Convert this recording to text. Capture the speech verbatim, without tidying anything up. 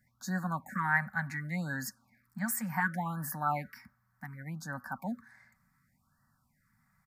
juvenile crime under news, you'll see headlines like, let me read you a couple.